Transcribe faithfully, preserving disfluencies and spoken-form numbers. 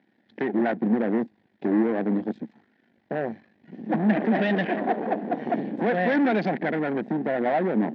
Es la primera vez que vio a doña Josefa. Oh. Bueno. ¿Fue, ¿Fue una de esas carreras de cinta de caballo o no?